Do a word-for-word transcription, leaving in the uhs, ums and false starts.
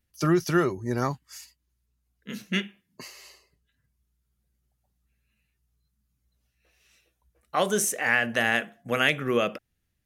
through, through, you know? Mm-hmm. I'll just add that when I grew up,